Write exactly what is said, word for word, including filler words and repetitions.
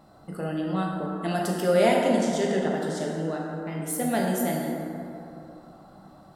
mikononi mwako, na matokeo yake ni chochote utakachochagua, alisema Lisa.